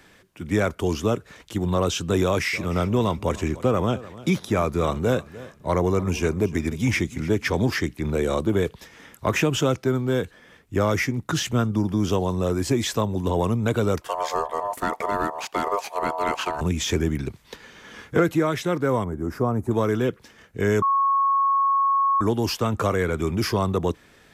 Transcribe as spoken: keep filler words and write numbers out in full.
Diğer tozlar ki bunlar aslında yağış için önemli olan parçacıklar ama ilk yağdığı anda arabaların üzerinde belirgin şekilde çamur şeklinde yağdı ve akşam saatlerinde yağışın kısmen durduğu zamanlarda ise İstanbul'da havanın ne kadar temiz olduğunu onu hissedebildim. Evet, yağışlar devam ediyor. Şu an itibariyle e, Lodos'tan Karayel'e döndü. Şu anda Batı